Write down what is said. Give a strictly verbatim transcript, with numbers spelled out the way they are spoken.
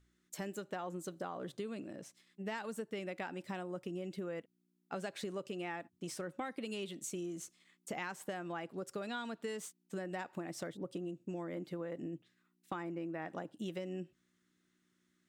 tens of thousands of dollars doing this. And that was the thing that got me kind of looking into it. I was actually looking at these sort of marketing agencies to ask them, like, what's going on with this? So then at that point, I started looking more into it and finding that, like, even